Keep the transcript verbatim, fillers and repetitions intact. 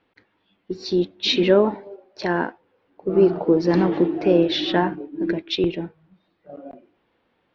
icyiciro cya kubikuza no gutesha agaciro